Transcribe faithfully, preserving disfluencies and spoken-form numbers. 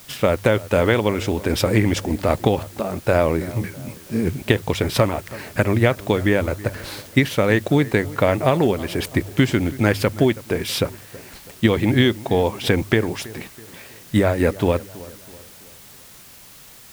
täyttää velvollisuutensa ihmiskuntaa kohtaan. Tämä oli Kekkosen sanat. Hän jatkoi vielä, että Israel ei kuitenkaan alueellisesti pysynyt näissä puitteissa, joihin Y K sen perusti. Ja, ja tuot,